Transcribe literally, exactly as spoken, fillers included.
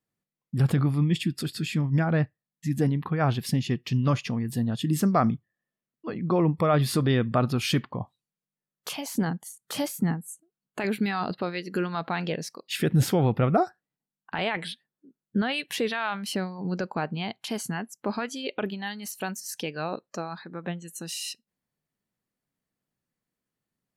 Dlatego wymyślił coś, co się w miarę z jedzeniem kojarzy, w sensie czynnością jedzenia, czyli zębami. No i Gollum poradził sobie bardzo szybko. Chestnuts, chestnuts. Tak brzmiała odpowiedź Golluma po angielsku. Świetne słowo, prawda? A jakże? No i przyjrzałam się mu dokładnie. Chestnuts pochodzi oryginalnie z francuskiego. To chyba będzie coś...